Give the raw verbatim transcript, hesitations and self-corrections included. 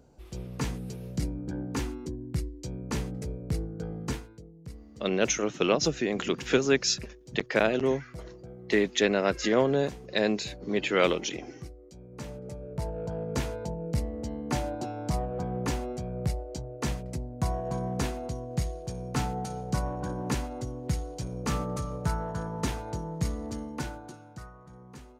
On natural philosophy include physics, decaelo, degenerazione, and meteorology.